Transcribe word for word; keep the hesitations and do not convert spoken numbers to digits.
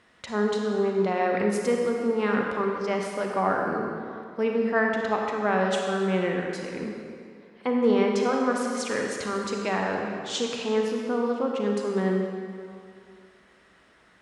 turned to the window and stood looking out upon the desolate garden, leaving her to talk to Rose for a minute or two. And then, telling my sister it was time to go, shook hands with the little gentleman